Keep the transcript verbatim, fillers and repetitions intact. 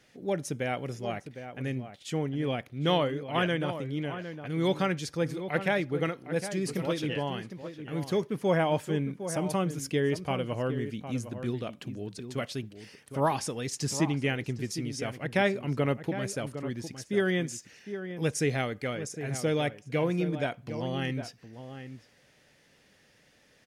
what it's about, what it's what like. It's about, and then like. Sean, you're like, no, you like, I know nothing, no, you know. know nothing, and we all kind of just collectively, okay, kind of we're going to, okay, let's do this completely blind. Completely and we've talked before how often, before how sometimes often, the scariest part of a horror movie is the build-up towards it, to actually, for us at least, to sitting down and convincing yourself, okay, I'm going to put myself through this experience, let's see how it goes. And so like going in with that blind...